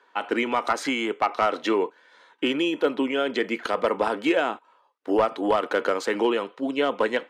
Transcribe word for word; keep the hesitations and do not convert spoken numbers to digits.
Ah, terima kasih Pak Karjo. Ini tentunya jadi kabar bahagia buat warga Gang Senggol yang punya banyak